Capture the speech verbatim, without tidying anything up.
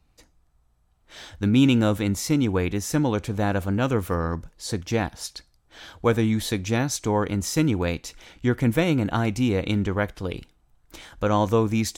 The meaning of insinuate is similar to that of another verb, suggest. Whether you suggest or insinuate, you're conveying an idea indirectly. But although these